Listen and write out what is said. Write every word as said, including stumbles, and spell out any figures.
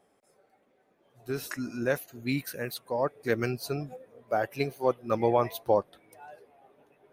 This left Weeks and Scott Clemmensen battling for the number one spot.